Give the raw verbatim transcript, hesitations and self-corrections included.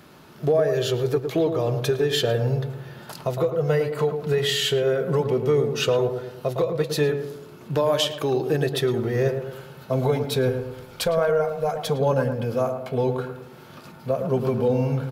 wires with a plug on to this end. I've got to make up this uh, rubber boot, so I've got a bit of bicycle inner tube here. I'm going to tie wrap that to one end of that plug, that rubber bung.